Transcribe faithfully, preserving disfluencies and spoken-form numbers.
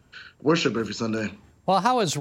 worship every Sunday. Well, how is